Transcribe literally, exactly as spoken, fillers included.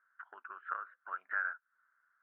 خودروساز پایین تره.